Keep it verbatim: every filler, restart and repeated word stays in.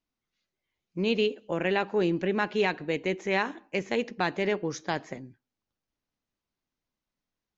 Niri horrelako inprimakiak betetzea ez zait batere gustatzen.